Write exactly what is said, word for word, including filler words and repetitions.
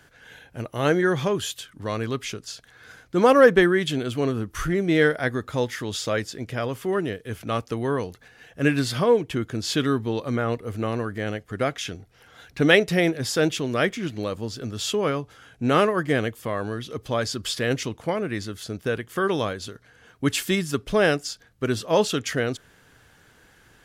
And I'm your host, Ronnie Lipschutz. The Monterey Bay region is one of the premier agricultural sites in California, if not the world, and it is home to a considerable amount of non-organic production. To maintain essential nitrogen levels in the soil, non-organic farmers apply substantial quantities of synthetic fertilizer, which feeds the plants but is also trans.